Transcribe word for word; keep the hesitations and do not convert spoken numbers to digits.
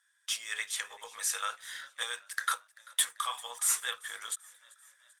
Ciğeri, kebabı mesela. Evet, ka- Türk kahvaltısı da yapıyoruz.